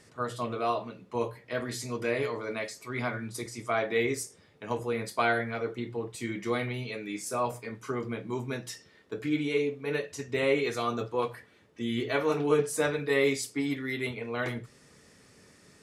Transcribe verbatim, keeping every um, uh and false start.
personal development book every single day over the next three hundred sixty-five days, and hopefully inspiring other people to join me in the self-improvement movement. The P D A Minute today is on the book, The Evelyn Wood seven day Speed Reading and Learning